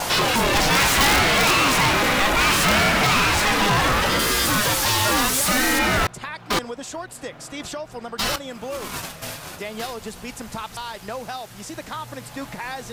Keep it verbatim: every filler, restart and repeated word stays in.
Tackman with a short stick. Steve Schoeffel, number twenty in blue. Daniello just beats him top side, no help. You see the confidence Duke has.